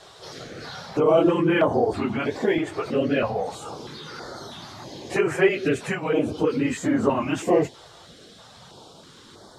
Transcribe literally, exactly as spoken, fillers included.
There are no nail holes. We've got a crease, but no nail holes. Two feet, there's two ways of putting these shoes on. This first